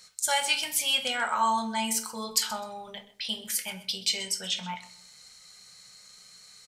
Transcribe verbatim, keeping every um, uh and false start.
So as you can see, they are all nice, cool tone pinks and peaches, which are my